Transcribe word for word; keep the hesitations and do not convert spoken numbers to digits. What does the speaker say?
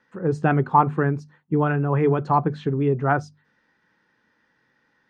Islamic conference. You want to know, hey, what topics should we address?